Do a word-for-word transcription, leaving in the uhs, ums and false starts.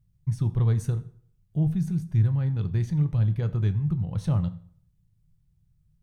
Supervisor ഓഫീസിൽ സ്ഥിരമായി നിർദ്ദേശങ്ങൾ പാലിക്കാത്തത് എന്ത് മോശമാണ്.